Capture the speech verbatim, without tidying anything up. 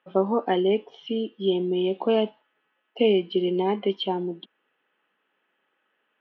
Hagati aho Alex yemeye ko yateye gerenade cyamunara.